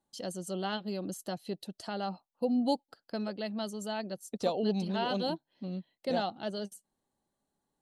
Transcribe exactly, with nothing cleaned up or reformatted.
Also Solarium ist dafür totaler Humbug, können wir gleich mal so sagen. Das ja oben die Haare. Hm. Genau, ja. Also es